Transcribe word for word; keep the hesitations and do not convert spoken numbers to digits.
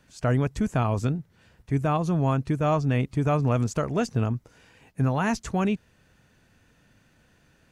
starting with two thousand, two thousand one, two thousand eight, two thousand eleven, start listing them. In the last twenty